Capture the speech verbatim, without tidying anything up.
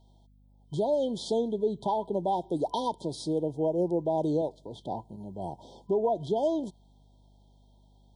James seemed to be talking about the opposite of what everybody else was talking about. But what James